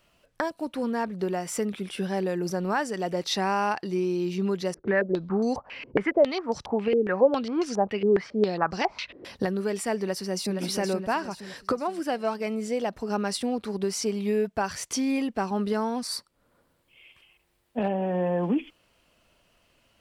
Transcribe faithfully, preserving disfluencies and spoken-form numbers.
incontournable de la scène culturelle lausannoise, la Dacha, les Jumeaux Jazz Club, le Bourg. Et cette année, vous retrouvez le Romandie, vous intégrez aussi euh, la Brèche, la nouvelle salle de l'association du Salopard. Comment vous avez organisé la programmation autour de ces lieux, par style, par ambiance ? euh, Oui.